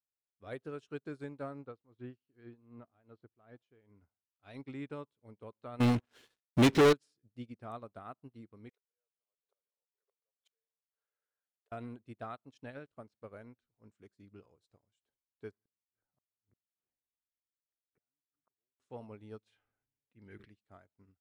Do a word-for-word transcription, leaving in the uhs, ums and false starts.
Weitere Schritte sind dann, dass man sich in einer Supply Chain eingliedert und dort dann mittels digitaler Daten, die übermittelt werden, dann die Daten schnell, transparent und flexibel austauscht. Das formuliert die Möglichkeiten